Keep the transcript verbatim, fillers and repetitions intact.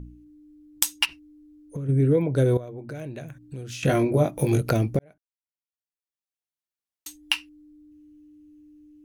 Orubiri rw'omugabe wa Buganda nirushangwa omuri Kampala.